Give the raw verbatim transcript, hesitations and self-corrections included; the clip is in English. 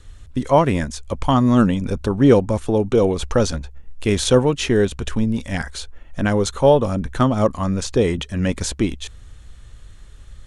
The audience, upon learning that the real Buffalo Bill was present, gave several cheers between the acts, and I was called on to come out on the stage and make a speech.